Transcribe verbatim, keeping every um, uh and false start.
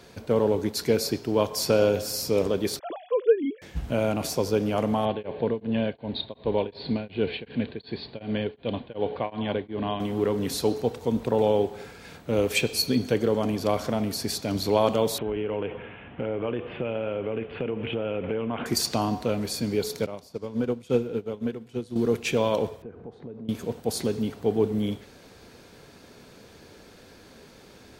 meteorologické situace z hlediska nasazení armády a podobně. Konstatovali jsme, že všechny ty systémy na té lokální a regionální úrovni jsou pod kontrolou. Všechny integrovaný záchranný systém zvládal svoji roli velice, velice dobře, byl nachystán, to je, myslím, věc, která se velmi dobře, velmi dobře zúročila od těch posledních, od posledních povodní.